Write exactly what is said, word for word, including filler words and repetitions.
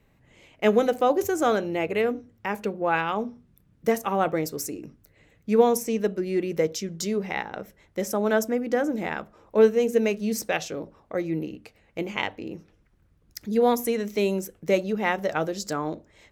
And when the focus is on a negative, after a while, that's all our brains will see. You won't see the beauty that you do have, that someone else maybe doesn't have, or the things that make you special or unique and happy. You won't see the things that you have that others don't,